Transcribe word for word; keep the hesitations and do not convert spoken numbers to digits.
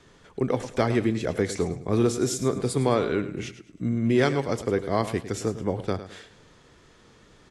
Und auch da hier wenig Abwechslung. Also das ist das nochmal mehr noch als bei der Grafik. Das hat aber auch da